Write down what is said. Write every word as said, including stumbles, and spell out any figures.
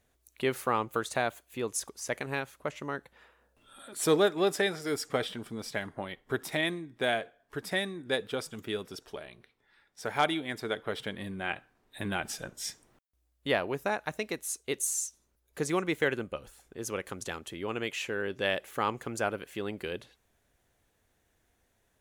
Give from first half, Fields second half, question mark. So let, let's answer this question from the standpoint. Pretend that pretend that Justin Fields is playing. So how do you answer that question in that in that sense? Yeah, with that, I think it's it's because you want to be fair to them both, is what it comes down to. You want to make sure that Fromm comes out of it feeling good.